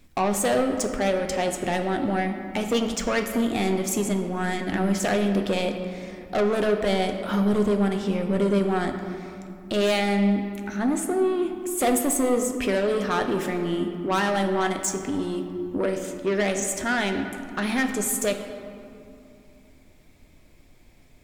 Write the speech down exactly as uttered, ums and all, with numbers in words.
Also, to prioritize what I want more, I think towards the end of season one, I was starting to get a little bit, oh, what do they want to hear? What do they want? And honestly, since this is purely hobby for me, while I want it to be worth your guys' time, I have to stick